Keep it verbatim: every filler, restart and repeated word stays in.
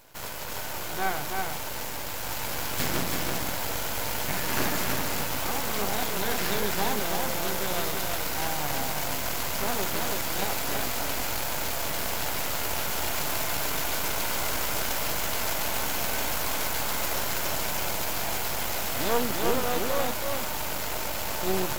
Nah, nah. I don't know what happened there, because it was on there. Like, uh, trying to tell us now. No, no, no, no.